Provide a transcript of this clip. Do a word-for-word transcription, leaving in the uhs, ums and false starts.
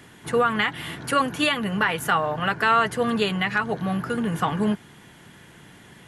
ช่วงนะช่วงเที่ยงถึงบ่ายสองแล้วก็ช่วงเย็นนะคะหกโมงครึ่งถึงสองทุ่ม